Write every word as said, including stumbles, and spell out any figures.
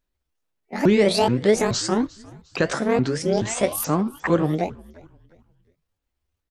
Rue Eugène Besançon, quatre-vingt-douze mille sept cents Colombey